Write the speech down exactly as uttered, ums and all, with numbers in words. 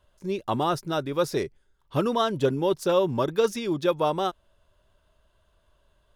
ની અમાસના દિવસે હનુમાન જન્મોત્સવ મરગઝી ઉજવવામાં